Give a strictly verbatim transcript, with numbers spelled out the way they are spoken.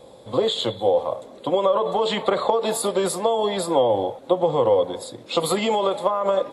ближче Бога. Тому народ Божий приходить сюди знову і знову, до Богородиці, щоб за її молитвами